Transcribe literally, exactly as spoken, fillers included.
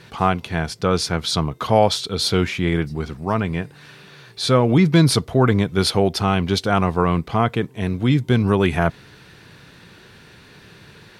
podcast does have some cost associated with running it. So we've been supporting it this whole time just out of our own pocket, and we've been really happy.